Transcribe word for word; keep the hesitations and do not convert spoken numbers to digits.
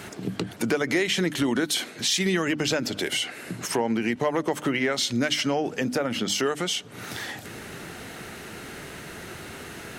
The delegation included senior representatives from the Republic of Korea's National Intelligence Service